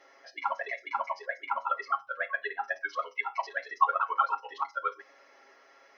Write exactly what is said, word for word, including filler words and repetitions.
We cannot medicate, we cannot concentrate, we cannot follow this round. The brain when living and death do struggle, we have concentrated its power and our powers and bodies ranks the world.